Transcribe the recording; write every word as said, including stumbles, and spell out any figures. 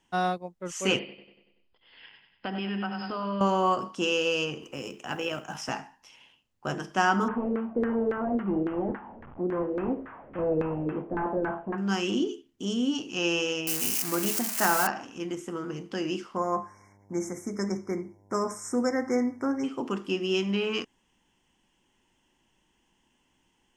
a comprar por eso. Sí. También me pasó que eh, había, o sea, cuando estábamos en la ciudad de Luna, una vez eh, yo estaba trabajando ahí y eh, Morita estaba en ese momento y dijo, necesito que estén todos súper atentos, dijo, porque viene